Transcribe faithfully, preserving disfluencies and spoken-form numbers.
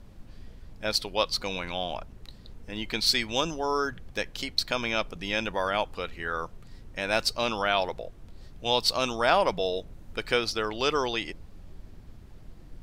as to what's going on. And you can see one word that keeps coming up at the end of our output here, and that's unroutable. Well, it's unroutable because there literally